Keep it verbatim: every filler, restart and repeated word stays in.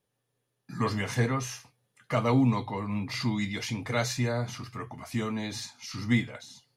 Los viajeros, cada uno con su idiosincrasia, sus preocupaciones, sus vidas.